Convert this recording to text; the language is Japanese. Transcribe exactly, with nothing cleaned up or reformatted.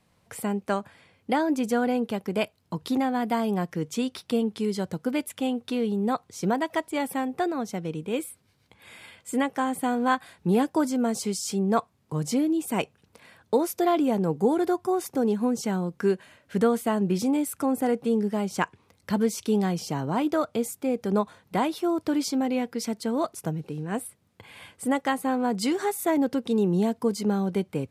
さんとラウンジ常連客で沖縄大学地域研究所特別研究員の島田克也さんとのおしゃべりです。砂川さんは宮古島出身のごじゅうにさい、オーストラリアのゴールドコーストに本社を置く不動産ビジネスコンサルティング会社株式会社ワイドエステートの代表取締役社長を務めています。砂川さんはじゅうはっさいの時に宮古島を出て